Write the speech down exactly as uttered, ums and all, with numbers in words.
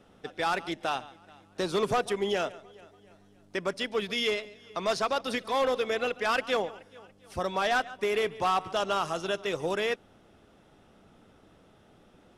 ते प्यार किया ते जुल्फा चुमिया ते बच्ची पुछदी है अम्मा साहबा तुसी कौन हो ते मेरे नाल प्यार क्यों? फरमाया तेरे बाप दा ना हजरत होरे